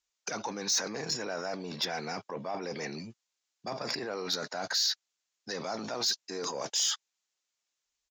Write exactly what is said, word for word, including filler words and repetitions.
A començaments de l'edat mitjana probablement va patir els atacs de vàndals i de gots.